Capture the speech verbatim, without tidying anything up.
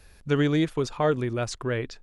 The relief was hardly less great.